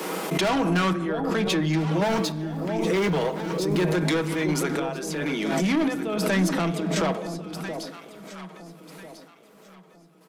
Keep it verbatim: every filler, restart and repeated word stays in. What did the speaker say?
don't know that you're a creature, you won't be able to get the good things that God is sending you, even if those things come through trouble.